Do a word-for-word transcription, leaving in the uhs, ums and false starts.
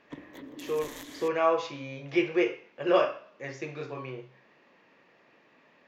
so so now she gain weight a lot and same goes for me